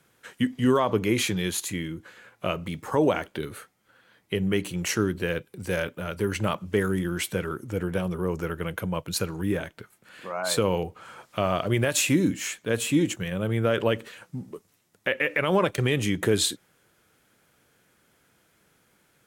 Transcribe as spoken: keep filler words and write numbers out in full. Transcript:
You, your obligation is to uh, be proactive in making sure that that uh, there's not barriers that are that are down the road that are going to come up instead of reactive. Right. So, uh, I mean, that's huge. That's huge, man. I mean, that, like, and I want to commend you because